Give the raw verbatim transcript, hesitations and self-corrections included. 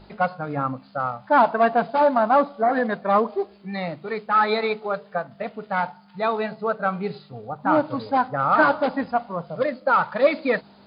Kas nav jāmaksā? Kā, vai tas saimā nav spļaujamie trauki? Nē, tur ir tā ierīkots, ka deputāts spļauj viens otram virsū. Tā, no, tu saki, kā tas ir saprotams? Tur ir tā, kreisies